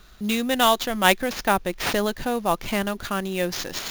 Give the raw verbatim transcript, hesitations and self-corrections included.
Pneumonalgia microscopic silicovolcanoconiosis.